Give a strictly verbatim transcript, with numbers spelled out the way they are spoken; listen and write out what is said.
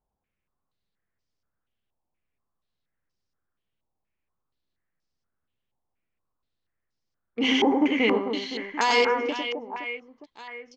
Aí a gente, tipo,